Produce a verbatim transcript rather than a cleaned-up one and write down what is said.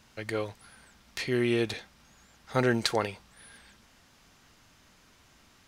I go period one hundred twenty.